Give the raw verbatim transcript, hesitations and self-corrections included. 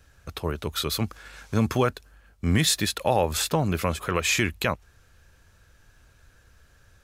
torget också, som liksom på ett mystiskt avstånd ifrån själva kyrkan.